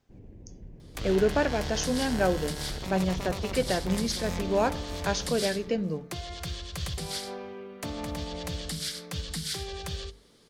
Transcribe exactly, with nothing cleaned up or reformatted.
Europar Batasunean gaude, baina zatiketa administratiboak asko eragiten du.